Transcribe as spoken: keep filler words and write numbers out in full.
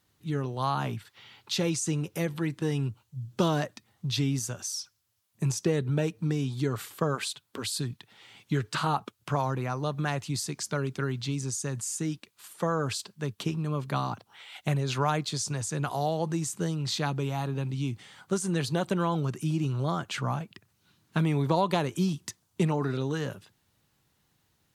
your life chasing everything but Jesus. Instead, make me your first pursuit, your top priority. I love Matthew six thirty-three. Jesus said, seek first the kingdom of God and his righteousness, and all these things shall be added unto you. Listen, there's nothing wrong with eating lunch, right? I mean, we've all got to eat in order to live.